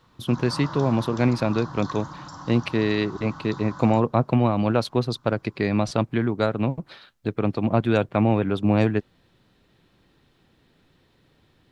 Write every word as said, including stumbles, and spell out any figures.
un tecito, vamos organizando de pronto en que, en que, en cómo acomodamos las cosas para que quede más amplio el lugar, ¿no? De pronto ayudarte a mover los muebles